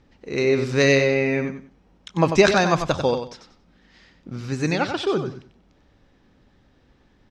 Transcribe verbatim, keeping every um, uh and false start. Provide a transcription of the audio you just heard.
ומבטיח להם הבטחות, וזה נראה חשוד.